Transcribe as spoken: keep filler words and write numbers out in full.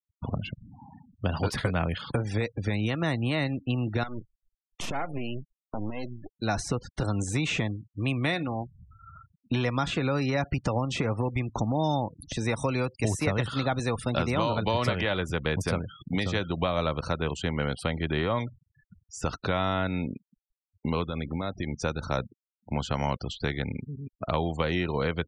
ואנחנו צריכים להעריך. ויהיה מעניין אם גם צ'אבי עומד לעשות טרנזישן ממנו למה שלא יהיה הפתרון שיבוא במקומו, שזה יכול להיות כסי, תכף ניגע בזה פרנקי די יונג. בואו נגיע לזה בעצם. מי שדובר עליו אחד היורשים באמת פרנקי די יונג, שחקן מאוד אניגמטי מצד אחד, כמו שאמר אלטר שטגן, אהוב העיר, אוהב את